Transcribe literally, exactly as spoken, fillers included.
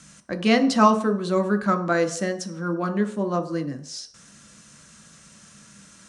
Again, Telford was overcome by a sense of her wonderful loveliness.